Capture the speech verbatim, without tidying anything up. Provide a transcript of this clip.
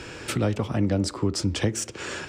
Vielleicht auch einen ganz kurzen Text.